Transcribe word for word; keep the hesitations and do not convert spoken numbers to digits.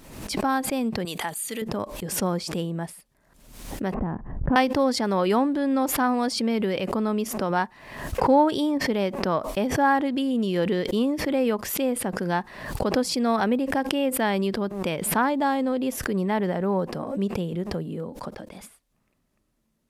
いちパーセント に達すると予想しています。また、回答者のよんぶんのさんを占めるエコノミストは、高インフレと エフアールビー によるインフレ抑制策が今年のアメリカ経済にとって最大のリスクになるだろうと見ているということです。